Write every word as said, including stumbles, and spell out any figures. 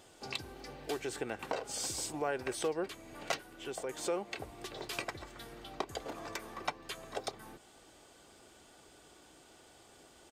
We're just gonna slide this over, just like so.